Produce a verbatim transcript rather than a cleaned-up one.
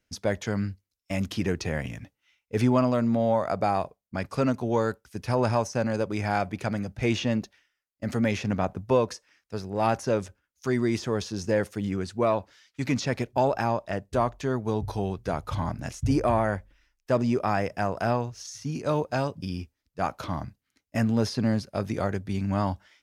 spectrum, and ketotarian. If you want to learn more about my clinical work, the telehealth center that we have, becoming a patient, information about the books, there's lots of free resources there for you as well. You can check it all out at d r will cole dot com. That's D R W I L L C O L E dot com. And listeners of The Art of Being Well,